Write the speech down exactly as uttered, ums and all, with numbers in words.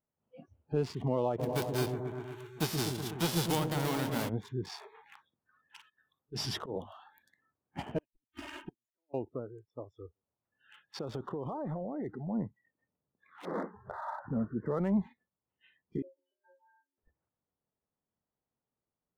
This is more like it. This is this is, this is walking in wintertime. This is this is cool. It's cold, but it's also it's also cool. Hi, how are you? Good morning. Now if you're joining.